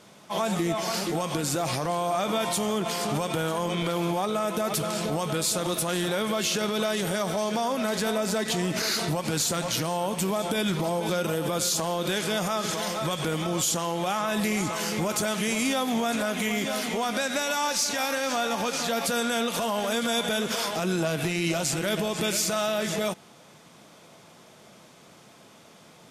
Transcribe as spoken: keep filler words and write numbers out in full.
علي وبزهراء بتول وبأم ولدت وبسبطين وشبليه هما ونجل زكي وبسجاد وبالباغر والصادق حق وبموسى وعلي وتقي ونقي وبذا العسكر والحجة للقائم بال الذي يضرب بالسيف